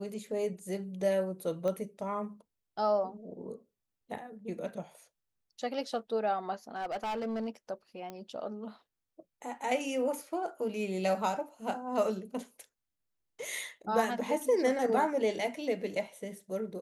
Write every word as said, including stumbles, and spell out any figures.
تزودي شوية زبدة وتظبطي الطعم اه، و... لا بيبقى تحفة. شكلك شطورة عامة، انا هبقى اتعلم منك الطبخ يعني ان شاء الله. أ- اي وصفة قوليلي لو هعرفها هقولك. اه، ب- بحس هتلاقيكي ان انا شطورة. بعمل الاكل بالاحساس برضو